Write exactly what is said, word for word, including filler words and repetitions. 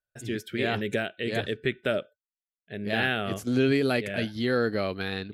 last year's tweet, yeah. and it got it, yeah. got, it picked up, and yeah. now it's literally like yeah. a year ago, man.